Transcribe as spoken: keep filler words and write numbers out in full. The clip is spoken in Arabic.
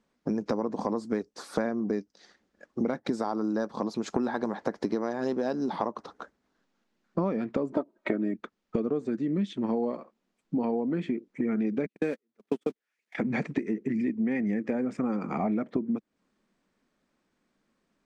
ان انت برضو خلاص بقيت فاهم، بقيت مركز على اللاب خلاص، مش كل حاجة محتاج تجيبها، يعني بيقلل حركتك. اه يعني انت قصدك يعني كدراسة دي ماشي، ما هو ما هو ماشي يعني ده كده انت بتوصل لحته ال- الادمان. يعني انت قاعد مثلا على اللابتوب